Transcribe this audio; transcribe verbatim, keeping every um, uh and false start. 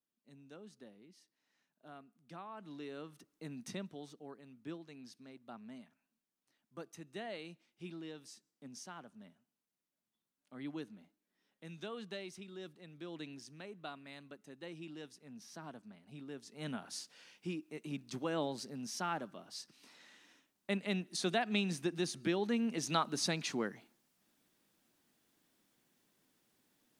In those days, um, God lived in temples or in buildings made by man. But today, he lives inside of man. Are you with me? In those days, he lived in buildings made by man, but today he lives inside of man. He lives in us. He, he dwells inside of us. And, and so that means that this building is not the sanctuary.